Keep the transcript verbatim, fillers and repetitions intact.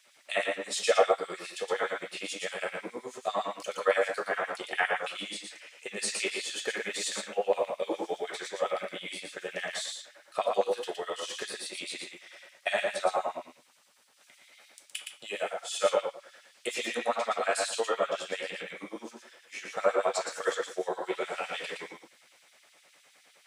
And this job goes to where I'm going to be teaching you how to move um, a graphic around the arrow keys. In this case, it's just going to be a simple um, oval, which is what I'm going to be using for the next couple of tutorials, just because it's easy. And, um, yeah, so if you didn't watch my last tutorial on just making a move, you should probably watch the first before we learn how to make a move.